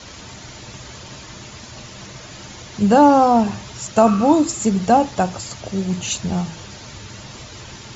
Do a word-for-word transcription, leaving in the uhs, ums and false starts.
Да, с тобой всегда так скучно.